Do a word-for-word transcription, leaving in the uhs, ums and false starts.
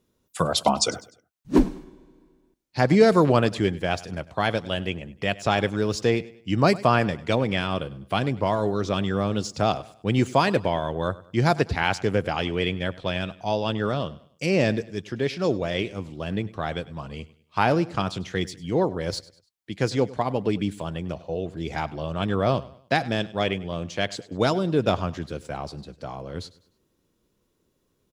for our sponsor. Have you ever wanted to invest in the private lending and debt side of real estate? You might find that going out and finding borrowers on your own is tough. When you find a borrower, you have the task of evaluating their plan all on your own. And the traditional way of lending private money highly concentrates your risk because you'll probably be funding the whole rehab loan on your own. That meant writing loan checks well into the hundreds of thousands of dollars